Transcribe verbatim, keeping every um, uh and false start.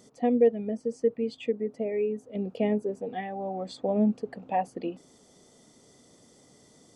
September, the Mississippi's tributaries in Kansas and Iowa were swollen to capacity.